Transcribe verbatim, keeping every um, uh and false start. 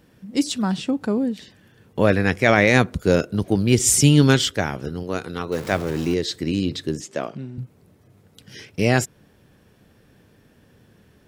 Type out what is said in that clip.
Isso te machuca hoje? Olha, naquela época, no comecinho machucava, não, não aguentava ler as críticas e tal. Hum. Essa